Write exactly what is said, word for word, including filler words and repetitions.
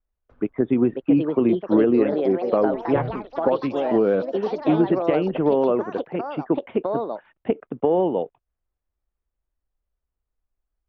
because he was because equally he was brilliant, brilliant with both. He had his body swerve. He was a danger, he was a danger all over the pitch. He could kick the, pick the ball up.